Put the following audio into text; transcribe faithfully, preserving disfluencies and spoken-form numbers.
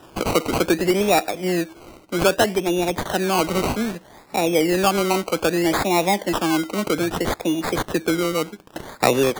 photopédémie a eu, nous attaque de manière extrêmement agressive. Il y a eu énormément de contamination avant qu'on s'en rende compte, donc c'est ce qu'on ce qu'on peut aujourd'hui. Alors,